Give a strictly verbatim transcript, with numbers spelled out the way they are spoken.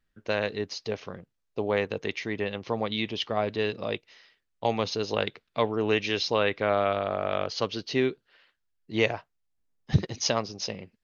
that it's different the way that they treat it. And from what you described it, like almost as like a religious like uh substitute. Yeah, it sounds insane.